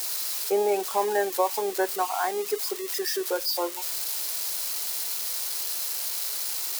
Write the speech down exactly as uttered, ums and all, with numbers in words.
In den kommenden Wochen wird noch einige politische Überzeugung